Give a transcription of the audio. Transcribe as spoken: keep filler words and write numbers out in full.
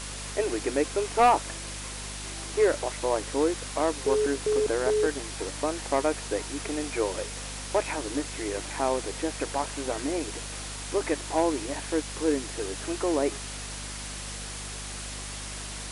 and we can make them talk. Here at Watch the Light Toys, our workers put their effort into the fun products that you can enjoy. Watch how the mystery of how the Jester boxes are made. Look at all the effort put into the Twinkle Light